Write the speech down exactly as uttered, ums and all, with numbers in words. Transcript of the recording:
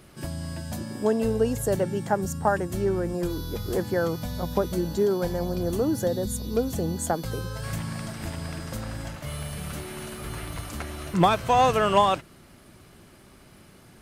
When you lease it, it becomes part of you, and you, if you're of what you do, and then when you lose it, it's losing something. My father-in-law